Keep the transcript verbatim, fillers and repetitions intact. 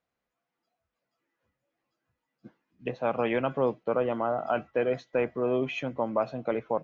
Desarrolló una productora llamada Altered State Productions con base en California.